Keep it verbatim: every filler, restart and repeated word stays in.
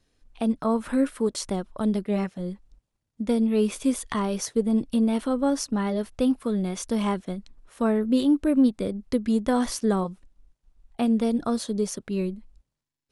and of her footstep on the gravel, then raised his eyes with an ineffable smile of thankfulness to heaven for being permitted to be thus loved, and then also disappeared.